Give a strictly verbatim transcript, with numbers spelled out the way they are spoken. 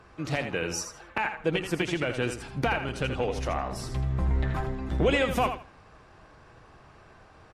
contenders at the Mitsubishi Motors Badminton Horse Trials. William Fox.